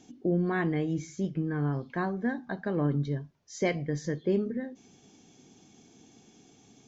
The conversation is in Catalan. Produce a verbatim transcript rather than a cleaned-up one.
Ho mana i signa l'alcalde a Calonge, set de setembre.